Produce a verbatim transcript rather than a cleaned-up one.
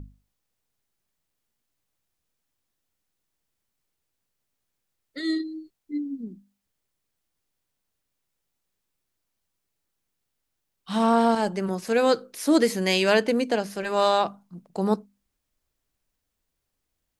うん、うん。ああ、でもそれは、そうですね。言われてみたらそれはごもっ